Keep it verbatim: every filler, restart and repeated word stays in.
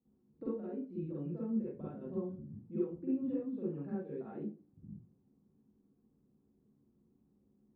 到底自動增值八達通用邊張信用卡最抵？